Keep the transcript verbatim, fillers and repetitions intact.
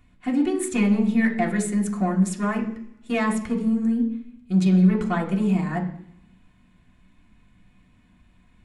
"Have you been standing here ever since corn was ripe?" he asked pityingly, and Jimmy replied that he had.